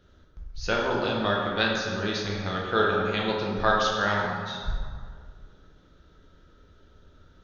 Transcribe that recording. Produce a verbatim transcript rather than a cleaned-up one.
Several landmark events in racing have occurred on Hamilton Park's grounds.